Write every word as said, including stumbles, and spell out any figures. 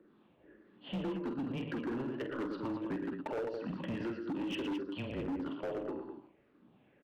He knows the need to balance that responsibility with cost increases to ensure the scheme remains affordable.